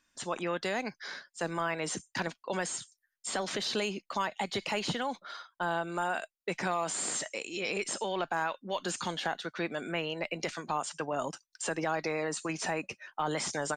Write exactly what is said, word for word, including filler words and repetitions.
to what you're doing. So mine is kind of almost selfishly quite educational, um, uh, because it's all about what does contract recruitment mean in different parts of the world. So the idea is we take our listeners on